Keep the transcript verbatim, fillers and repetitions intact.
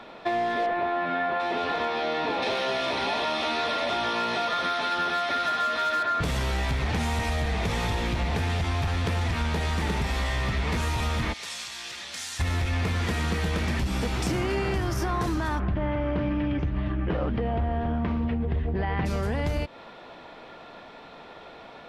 Down like rain.